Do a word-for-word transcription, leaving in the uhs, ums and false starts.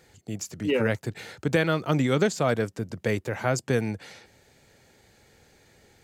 needs to be yeah. corrected. But then on, on the other side of the debate, there has been